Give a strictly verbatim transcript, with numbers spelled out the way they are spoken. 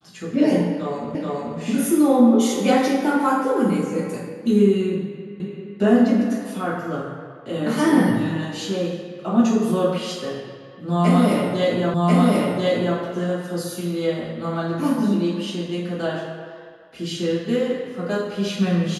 Çok Evet. lezzetli olm olmuş. Nasıl olmuş? Gerçekten farklı mı lezzeti? Eee, bence bir tık farklı. Eee, senin, He. eee, şey ama çok zor pişti. Evet. Normalde ya Evet. normalde yaptığı fasulye, normalde bir Hı hı. fasulyeyi pişirdiği kadar pişirdi fakat pişmemiş